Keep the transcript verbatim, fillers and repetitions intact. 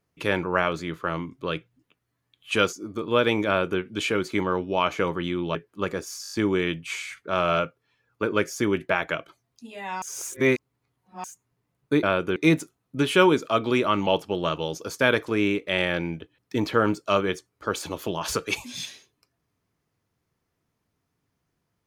can rouse you from like just letting uh, the the show's humor wash over you like like a sewage uh like, like sewage backup. Yeah. It, uh, the it's the show is ugly on multiple levels, aesthetically and in terms of its personal philosophy.